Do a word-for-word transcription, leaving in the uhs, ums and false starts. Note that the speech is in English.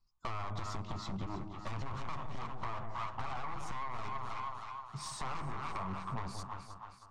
Uh, just in case you do. And, uh, I would say, like, Cyberpunk was